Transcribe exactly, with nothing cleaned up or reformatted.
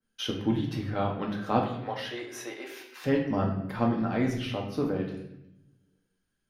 Politiker und Rabbi Moshe Se'ef Feldman kam in Eisenstadt zur Welt.